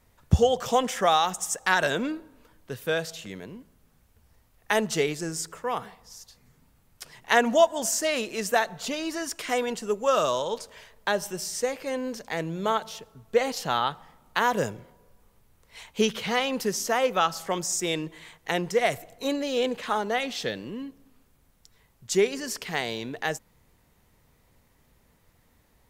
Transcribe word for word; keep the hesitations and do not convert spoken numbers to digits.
Paul contrasts Adam, the first human, and Jesus Christ. And what we'll see is that Jesus came into the world as the second and much better Adam. He came to save us from sin and death. In the incarnation, Jesus came as